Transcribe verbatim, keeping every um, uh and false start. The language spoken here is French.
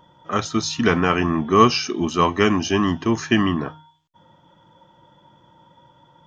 Associe la narine gauche aux organes génitaux féminins.